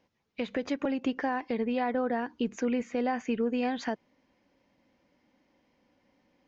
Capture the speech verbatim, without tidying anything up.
Espetxe politika Erdi Arora itzuli zela zirudien satirikoa.